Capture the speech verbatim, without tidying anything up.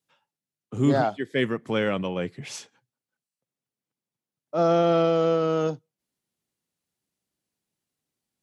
Who, yeah. Who's your favorite player on the Lakers? Uh,